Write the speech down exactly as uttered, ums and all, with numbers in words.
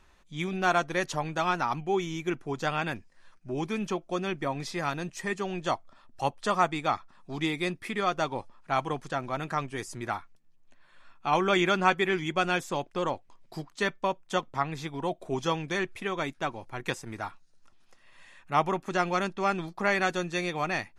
이웃나라들의 정당한 안보 이익을 보장하는 모든 조건을 명시하는 최종적 법적 합의가 우리에겐 필요하다고 라브로프 장관은 강조했습니다. 아울러 이런 합의를 위반할 수 없도록 국제법적 방식으로 고정될 필요가 있다고 밝혔습니다. 라브로프 장관은 또한 우크라이나 전쟁에 관해